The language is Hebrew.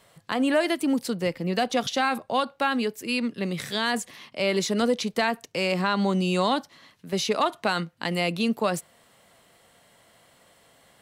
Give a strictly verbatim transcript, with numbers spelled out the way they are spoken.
אני לא יודעת אם הוא צודק, אני יודעת שעכשיו עוד פעם יוצאים למכרז אה, לשנות את שיטת אה, המוניות, ושעוד פעם הנהגים כועסים.